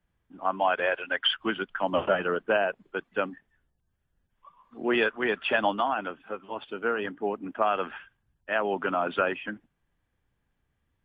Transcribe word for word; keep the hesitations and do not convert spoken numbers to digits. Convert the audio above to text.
I might add, an exquisite commentator at that. But um, we at we at Channel nine have, have lost a very important part of our organisation.